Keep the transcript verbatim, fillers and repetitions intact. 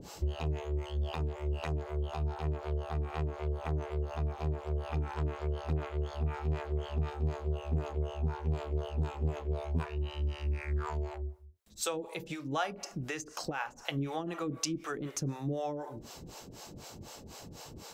So if you liked this class and you want to go deeper into more